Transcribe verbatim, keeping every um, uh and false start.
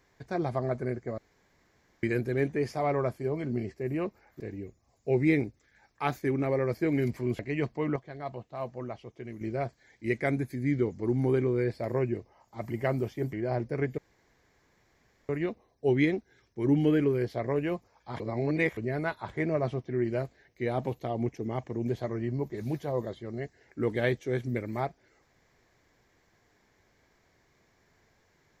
estas las van a tener que valorar. Evidentemente esa valoración el Ministerio o bien hace una valoración en función de aquellos pueblos que han apostado por la sostenibilidad y que han decidido por un modelo de desarrollo aplicando siempre al territorio, o bien por un modelo de desarrollo ajeno a la sostenibilidad, que ha apostado mucho más por un desarrollismo que en muchas ocasiones lo que ha hecho es mermar